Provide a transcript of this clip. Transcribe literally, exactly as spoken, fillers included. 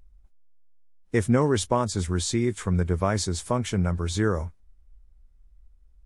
If no response is received from the device's function number zero,